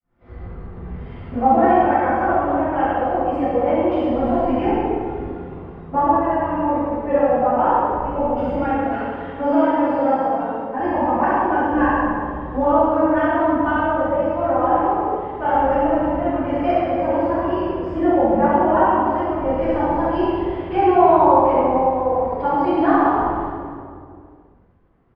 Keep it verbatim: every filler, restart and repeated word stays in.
Nos vamos a ir para casa, vamos a preparar todo y si acudes muchísimo el fastidio, vamos a quedarnos a morir, pero con papá y con muchísima ayuda. No solamente sola sola, ¿vale? Con papá es tomarte un arma. Vamos a buscar un arma, un palo de béisbol o algo para podernos defender, porque es que estamos aquí, si lo compramos o algo, no sé, porque es que estamos aquí que no, que no, estamos sin nada.